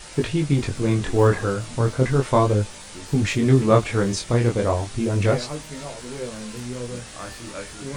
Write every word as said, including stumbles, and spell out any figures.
Could he be to blame toward her, or could her father, whom she knew loved her in spite of it all, be unjust?